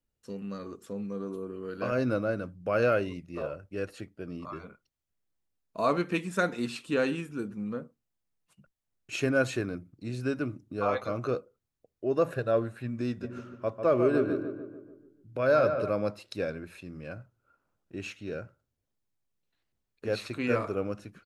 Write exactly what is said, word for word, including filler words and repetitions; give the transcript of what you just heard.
Sonlarda, sonlara doğru böyle. Aynen aynen. Bayağı iyiydi Tamam. ya. Gerçekten iyiydi. Aynen. Abi peki sen Eşkıya'yı izledin mi? Şener Şen'in. izledim ya Aynen. kanka. O da fena bir film değildi. Hatta Hatta böyle bir böyle bayağı bayağı dramatik yani bir film ya. Eşkıya. Gerçekten Eşkıya. dramatik.